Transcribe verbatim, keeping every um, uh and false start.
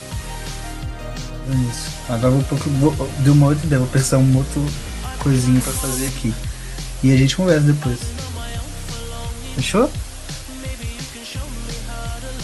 É isso. Agora eu vou, vou, deu uma outra ideia, vou pensar um outro coisinha pra fazer aqui. E a gente conversa depois. Fechou?